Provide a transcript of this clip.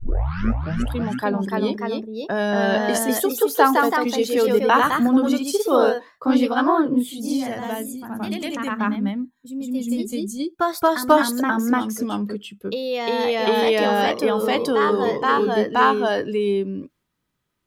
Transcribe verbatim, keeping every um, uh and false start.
construit mon calendrier. calendrier. Euh, et c'est surtout ça, en fait, que j'ai fait au départ. Mon objectif, euh, quand j'ai vraiment, je me suis dit, vas-y, enfin, dès le départ même, je m'étais dit, poste un maximum que tu peux. Et en fait, au départ, les...